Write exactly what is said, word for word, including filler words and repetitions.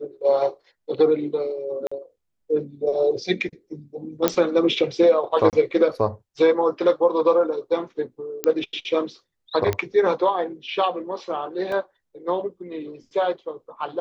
غير سكه مثلا اللام الشمسيه او حاجه صح زي كده. صح زي ما قلت لك برضه دار الايتام في بلاد الشمس، حاجات صح كتير هتوعي الشعب المصري عليها ان هو ممكن يساعد في